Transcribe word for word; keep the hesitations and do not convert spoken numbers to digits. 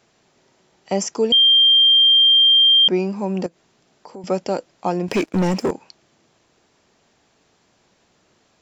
as Schooling bring home the coveted Olympic medal